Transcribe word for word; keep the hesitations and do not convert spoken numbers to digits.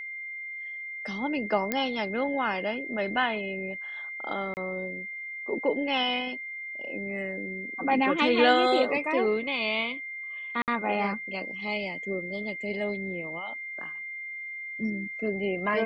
Có, mình có nghe nhạc nước ngoài đấy, mấy bài ờ, cũng cũng nghe ờ, Bài nào của hay hay giới thiệu Taylor cái các cái. thứ nè. À vậy Nhạc à. nhạc hay à, thường nghe nhạc Taylor nhiều á. Và Ừ. thường thì Mai